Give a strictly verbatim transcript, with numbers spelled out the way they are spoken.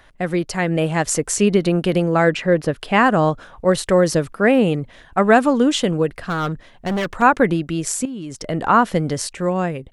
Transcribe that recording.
Every time they have succeeded in getting large herds of cattle or stores of grain, a revolution would come and their property be seized and often destroyed.